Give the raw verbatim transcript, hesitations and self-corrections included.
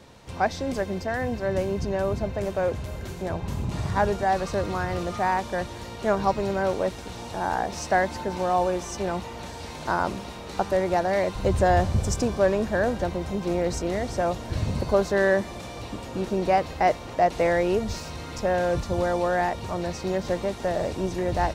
questions or concerns, or they need to know something about, you know, how to drive a certain line in the track, or, you know, helping them out with uh, starts, because we're always, you know, um, up there together. It, it's a it's a steep learning curve jumping from junior to senior. So the closer you can get at at their age to to where we're at on the senior circuit, the easier that